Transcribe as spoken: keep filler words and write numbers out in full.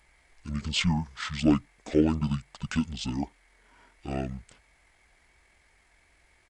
And you can see her, she's like calling to the, the kittens there. Um,